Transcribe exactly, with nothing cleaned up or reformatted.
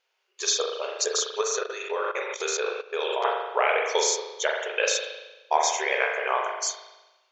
Disciplines explicitly or implicitly build on radical subjectivist Austrian economics.